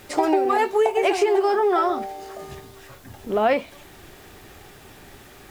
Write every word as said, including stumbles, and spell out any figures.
exchange गरौँ न ल है